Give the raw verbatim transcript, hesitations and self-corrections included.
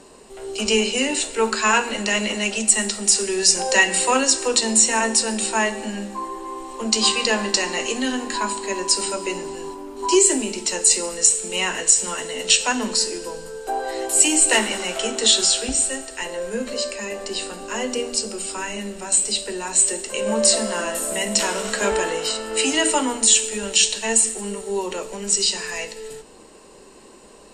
die dir hilft, Blockaden in deinen Energiezentren zu lösen, dein volles Potenzial zu entfalten und dich wieder mit deiner inneren Kraftquelle zu verbinden. Diese Meditation ist mehr als nur eine Entspannungsübung. Sie ist ein energetisches Reset, eine Möglichkeit, dich von all dem zu befreien, was dich belastet, emotional, mental und körperlich. Viele von uns spüren Stress, Unruhe oder Unsicherheit